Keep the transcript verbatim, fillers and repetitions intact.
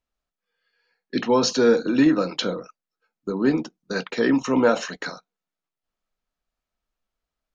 It was the levanter, the wind that came from Africa.